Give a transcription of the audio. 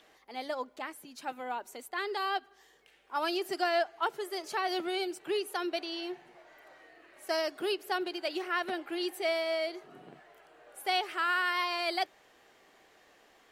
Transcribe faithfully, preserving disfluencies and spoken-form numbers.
and a little gas each other up. So stand up. I want you to go opposite side of the rooms, greet somebody. So greet somebody that you haven't greeted. Say hi. Let